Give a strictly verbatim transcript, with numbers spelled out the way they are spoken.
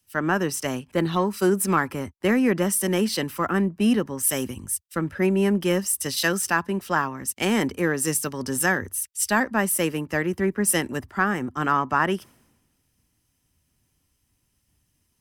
For Mother's Day, then Whole Foods Market. They're your destination for unbeatable savings. From premium gifts to show-stopping flowers and irresistible desserts. Start by saving thirty-three percent with Prime on all body...